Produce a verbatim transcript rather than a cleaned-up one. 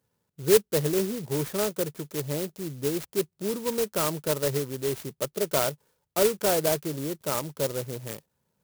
वे पहले ही घोषणा कर चुके हैं कि देश के पूर्व में काम कर रहे विदेशी पत्रकार अल-कायदा के लिए काम कर रहे हैं।